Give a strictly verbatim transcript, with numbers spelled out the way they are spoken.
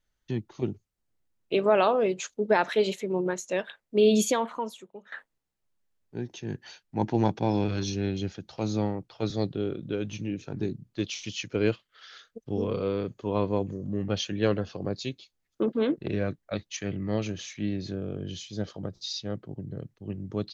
Ok, cool. Et voilà, et du coup, bah, après, j'ai fait mon master. Mais ici en France, du coup. Ok. Moi, pour ma part, euh, j'ai, j'ai fait trois ans, trois ans de, de, d'uni- enfin, d'é- d'études supérieures pour, Mhm. euh, pour avoir mon, mon bachelier en informatique. Mhm. Et a- actuellement, je suis, euh, je suis informaticien pour une, pour une boîte